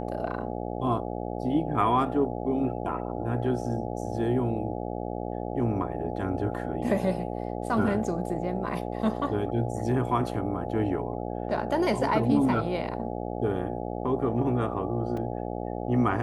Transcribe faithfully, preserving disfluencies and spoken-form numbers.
的啊。哦，吉伊卡哇就不用打，它就是直接用用买的这样就可以了。对，上班族直接买。对，就直接花钱买就有了。对啊，但那也是 I P 产业啊。对，宝可梦的好处是，你买